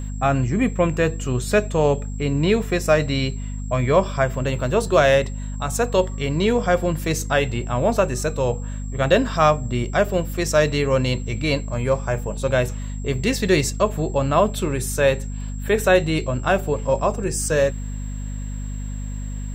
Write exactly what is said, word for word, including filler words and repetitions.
and you'll be prompted to set up a new Face I D on your iPhone. Then you can just go ahead and set up a new iPhone Face I D, and once that is set up, you can then have the iPhone Face I D running again on your iPhone. So guys, if this video is helpful on how to reset Face I D on iPhone or how to reset